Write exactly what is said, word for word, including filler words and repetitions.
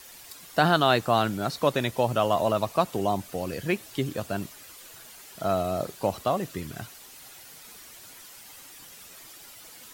Tähän aikaan myös kotini kohdalla oleva katulamppu oli rikki, joten öö, kohta oli pimeä.